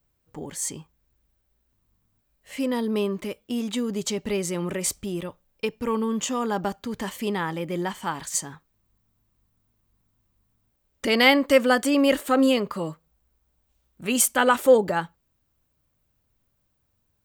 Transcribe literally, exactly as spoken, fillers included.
porsi. Finalmente il giudice prese un respiro e pronunciò la battuta finale della farsa. Tenente Vladimir Fomenko, vista la foga.